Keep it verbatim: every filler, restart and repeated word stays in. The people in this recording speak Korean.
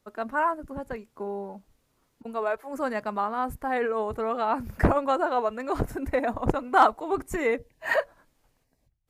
약간 파란색도 살짝 있고 뭔가 말풍선이 약간 만화 스타일로 들어간 그런 과자가 맞는 것 같은데요. 정답, 꼬북칩.